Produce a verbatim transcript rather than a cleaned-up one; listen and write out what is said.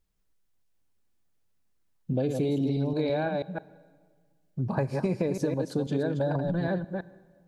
भाई फेल नहीं हो गया यार। भाई ऐसे मत सोचो यार, मैं हूं ना यार।